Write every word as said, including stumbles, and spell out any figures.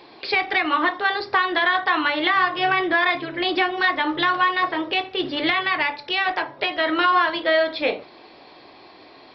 ક્ષેત્રે મહત્વનું સ્થાન ધરાવતા મહિલા આગેવાન દ્વારા ચૂંટણી જંગમાં ઝંપલાવવાના સંકેતથી જિલ્લાના રાજકીય તખતે ગરમાવો આવી ગયો છે।